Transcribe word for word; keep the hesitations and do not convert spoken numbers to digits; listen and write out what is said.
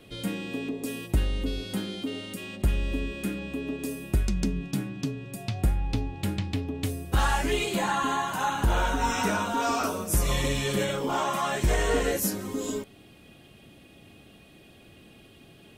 Maria, Maria, Yesu.